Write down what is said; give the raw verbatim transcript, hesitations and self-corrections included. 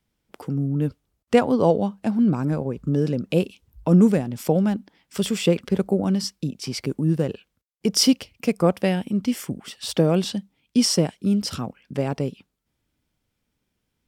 Kommune. Derudover er hun mangeårigt medlem af og nuværende formand for Socialpædagogernes etiske udvalg. Etik kan godt være en diffus størrelse, især i en travl hverdag.